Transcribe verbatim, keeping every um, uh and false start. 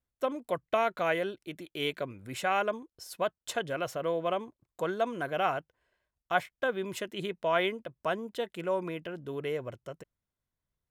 तं कोट्टाकायल् इति एकं विशालं स्वच्छजलसरोवरं कोल्लम् नगरात् अष्टविंशतिः पायिण्ट् पञ्च किलोमीटर् दूरे वर्तते।